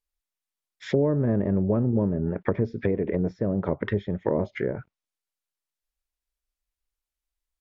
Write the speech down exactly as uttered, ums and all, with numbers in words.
Four men and one woman participated in the sailing competition for Austria.